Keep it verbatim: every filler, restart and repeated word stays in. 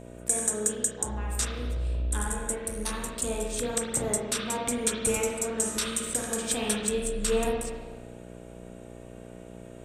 Family on my feet, I better not catch up, cause if I do, there's gonna be so much changes yet.